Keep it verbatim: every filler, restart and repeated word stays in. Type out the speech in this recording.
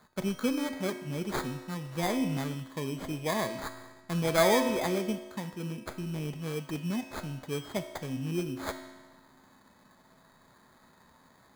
but he could not help noticing how very melancholy she was, and that all the elegant compliments he made her did not seem to affect her in the least.